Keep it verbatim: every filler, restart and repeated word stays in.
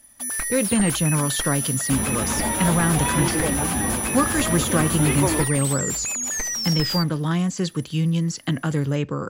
There had been a general strike in Saint Louis and around the country. Workers were striking against the railroads, and they formed alliances with unions and other laborers.